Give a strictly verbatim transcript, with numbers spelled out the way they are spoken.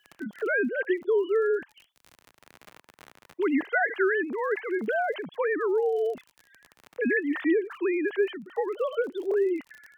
Nothing's over. When you factor in Nora coming back and playing her role, and then you see a clean, efficient performance offensively,